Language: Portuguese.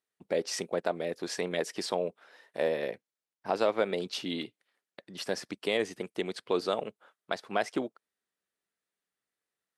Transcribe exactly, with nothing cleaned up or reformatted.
um pet cinquenta metros, cem metros, que são é, razoavelmente distâncias pequenas e tem que ter muita explosão, mas por mais que o